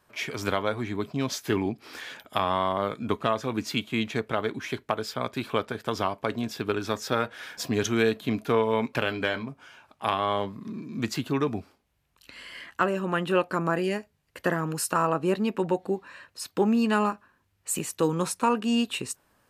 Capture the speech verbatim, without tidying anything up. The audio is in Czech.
zdravého životního stylu a dokázal vycítit, že právě už v těch padesátých letech ta západní civilizace směřuje tímto trendem a vycítil dobu. Ale jeho manželka Marie, která mu stála věrně po boku, vzpomínala s jistou nostalgií či